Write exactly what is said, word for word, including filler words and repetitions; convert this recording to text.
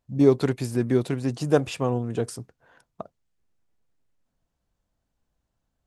Bir oturup izle, bir oturup izle. Cidden pişman olmayacaksın.